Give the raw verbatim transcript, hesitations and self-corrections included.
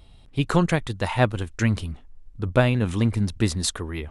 He contracted the habit of drinking, the bane of Lincoln's business career.